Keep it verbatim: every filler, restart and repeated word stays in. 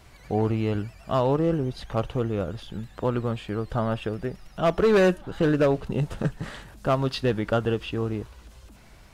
ორიელ. აა ორიელი ვიცი ქართველი არის პოლიგონში რო თამაშობდი. აა პრივეტ, ხელი დაუქნიეთ. გამოჩნდები კადრებში ორიელი.